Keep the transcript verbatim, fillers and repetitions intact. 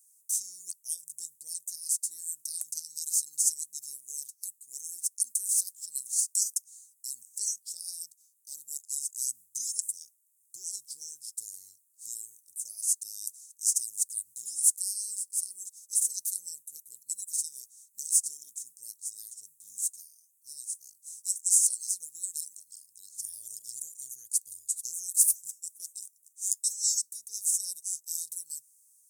two of the big broadcast here, downtown Madison Civic Media World headquarters, intersection of State and Fairchild, on what is a beautiful Boy George Day here across uh, the state of Wisconsin. Blue skies, Sombers. Let's turn the camera on quick one. Maybe we can see the, no, it's still a little too bright to see the actual blue sky. Well, that's fine. It's, the sun is at a weird angle now. That it's yeah, a little, like, a little overexposed. Overexposed. Well, and a lot of people have said uh, during my